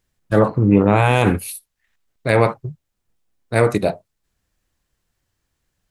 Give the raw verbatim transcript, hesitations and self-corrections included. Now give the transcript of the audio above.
Belok sembilan. Lewat, lewat tidak?